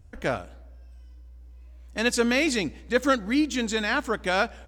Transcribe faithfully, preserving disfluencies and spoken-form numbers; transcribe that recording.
Africa. And it's amazing. Different regions in Africa